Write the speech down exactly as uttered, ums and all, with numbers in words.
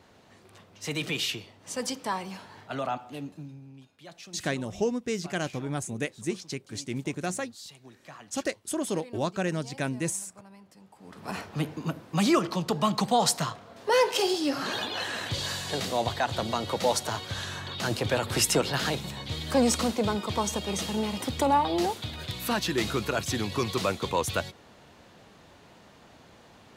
Sei dei pesci? Sagittario. Allora, mi piacciono. 司会のホームページから飛べますので、ぜひチェックしてみてください。さて、そろそろお別れの時間です。Ma, ma, ma io ho il conto Banco Posta. Ma anche io. Nuova carta Banco Posta anche per acquisti online. Con gli sconti Banco Posta per risparmiare tutto l'anno. Facile incontrarsi in un conto Banco Posta.